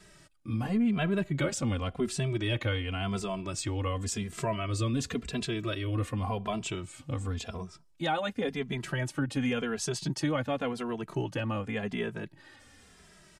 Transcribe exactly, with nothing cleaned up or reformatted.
maybe maybe they could go somewhere like we've seen with the Echo. You know, Amazon lets you order obviously from Amazon. This could potentially let you order from a whole bunch of, of retailers. Yeah, I like the idea of being transferred to the other assistant too. I thought that was a really cool demo, the idea that